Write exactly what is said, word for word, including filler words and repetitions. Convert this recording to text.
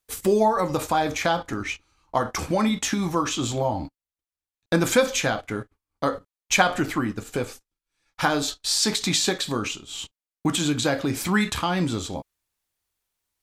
Four of the five chapters are twenty-two verses long. And the fifth chapter, or chapter three, the fifth, has sixty-six verses, which is exactly three times as long.